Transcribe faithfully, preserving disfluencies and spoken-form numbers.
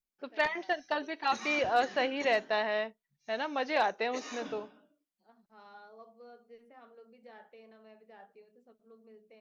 तो friend circle भी काफी अ, सही रहता है है ना, मजे आते हैं उसमें तो। हाँ, अब अब जैसे हम लोग भी जाते हैं ना, मैं भी जाती हूँ तो सब लोग मिलते